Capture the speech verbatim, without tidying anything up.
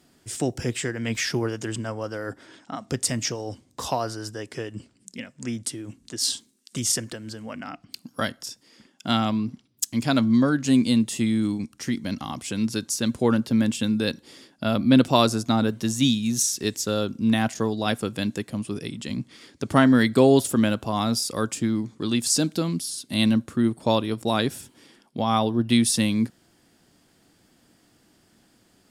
full picture to make sure that there's no other uh, potential causes that could, you know, lead to this these symptoms and whatnot. Right. Um, and kind of merging into treatment options, it's important to mention that uh, menopause is not a disease. It's a natural life event that comes with aging. The primary goals for menopause are to relieve symptoms and improve quality of life while reducing